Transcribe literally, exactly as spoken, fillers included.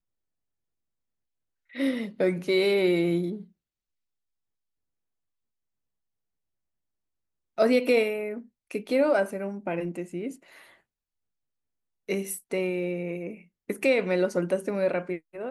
Ok. O sea que, que quiero hacer un paréntesis. Este, es que me lo soltaste muy rápido